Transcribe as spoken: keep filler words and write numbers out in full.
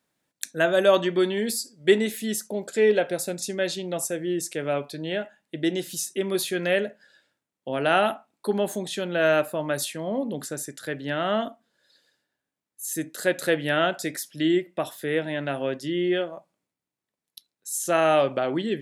La valeur du bonus, bénéfice concret, la personne s'imagine dans sa vie ce qu'elle va obtenir, et bénéfice émotionnel, voilà, comment fonctionne la formation, donc ça c'est très bien, c'est très très bien, t'expliques, parfait, rien à redire, ça, bah oui,